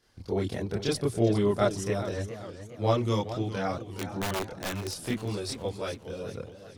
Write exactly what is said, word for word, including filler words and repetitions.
the weekend, but just before we were about to stay out there, one girl pulled out of the group, and this fickleness of like the, the